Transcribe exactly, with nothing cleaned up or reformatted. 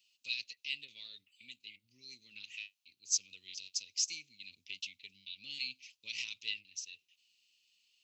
But at the end of our agreement, they really were not happy with some of the results. Like, Steve, you know, we paid you a good amount of money. What happened? I said,